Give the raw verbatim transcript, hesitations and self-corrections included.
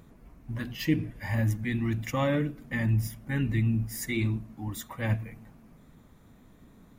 The ship has been retired and is pending sale or scrapping.